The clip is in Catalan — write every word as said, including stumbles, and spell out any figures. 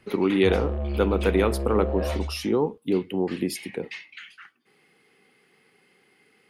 petroliera, de materials per a la construcció i automobilística.